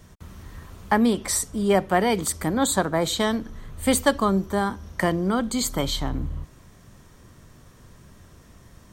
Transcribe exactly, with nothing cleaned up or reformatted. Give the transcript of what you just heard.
Amics i aparells que no serveixen, fes de compte que no existeixen.